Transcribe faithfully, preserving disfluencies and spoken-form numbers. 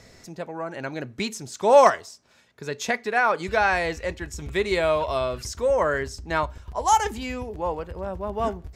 some Temple Run, and I'm gonna beat some scores. Because I checked it out, you guys entered some video of scores. Now, a lot of you, whoa, what, whoa, whoa, whoa.